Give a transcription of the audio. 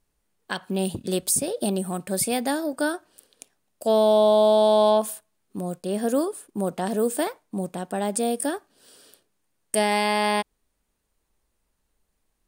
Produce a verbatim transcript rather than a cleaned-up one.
अपने लिप से यानी होंठों से अदा होगा। कॉफ मोटे हरूफ, मोटा हरूफ है, मोटा पढ़ा जाएगा। कै